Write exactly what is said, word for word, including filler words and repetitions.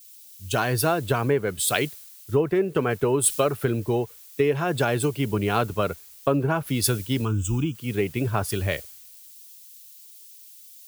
जायज़ा जामे website rotten tomatoes पर फिल्म को तेरह जायज़ों की बुनियाद पर पंद्रह फीसद की मंजूरी की रेटिंग हासिल है।